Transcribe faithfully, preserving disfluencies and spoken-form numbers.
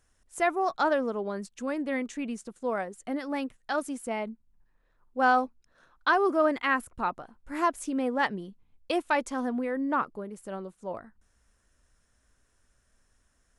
Several other little ones joined their entreaties to Flora's, and at length Elsie said, "Well, I will go and ask Papa. Perhaps he may let me, if I tell him we are not going to sit on the floor."